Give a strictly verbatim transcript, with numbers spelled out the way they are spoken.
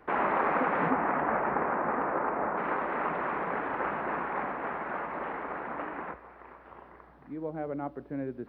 You will have an opportunity to